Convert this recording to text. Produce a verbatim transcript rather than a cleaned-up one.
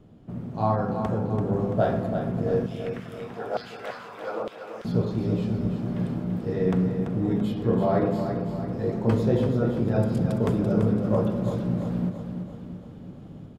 Our World Bank Association, uh, which provides uh, concessional financing for development projects.